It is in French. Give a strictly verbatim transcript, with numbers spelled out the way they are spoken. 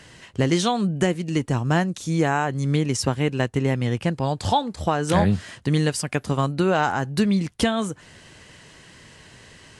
La légende David Letterman, qui a animé les soirées de la télé américaine pendant trente-trois ans, ah oui. de mille neuf cent quatre-vingt-deux à, à deux mille quinze.